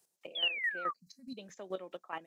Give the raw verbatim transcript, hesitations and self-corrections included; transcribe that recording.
they're they're contributing so little to climate